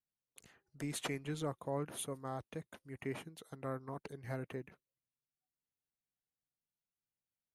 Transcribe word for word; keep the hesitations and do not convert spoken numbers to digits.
These changes are called somatic mutations and are not inherited.